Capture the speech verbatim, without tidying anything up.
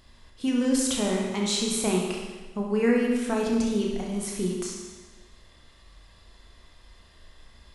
He loosed her, and she sank, a weary, frightened heap at his feet.